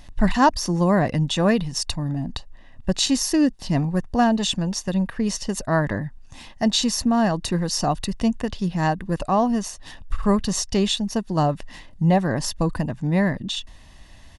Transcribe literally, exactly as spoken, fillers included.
Perhaps Laura enjoyed his torment, but she soothed him with blandishments that increased his ardor, and she smiled to herself to think that he had, with all his protestations of love, never spoken of marriage.